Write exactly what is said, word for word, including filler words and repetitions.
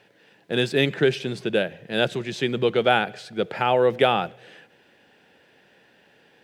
and is in Christians today. And that's what you see in the book of Acts, the power of God.